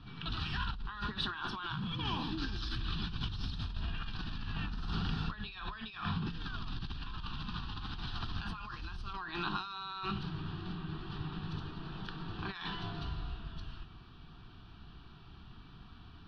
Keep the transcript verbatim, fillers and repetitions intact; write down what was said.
Armor piercing rounds, why not? Where'd you go? Where'd you go? That's not working, that's not working. Um. Okay.